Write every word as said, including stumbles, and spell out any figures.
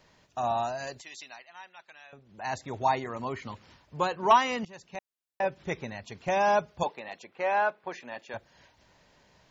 uh, Tuesday night. And I'm not going to ask you why you're emotional. But Ryan just kept picking at you, kept poking at you, kept pushing at you.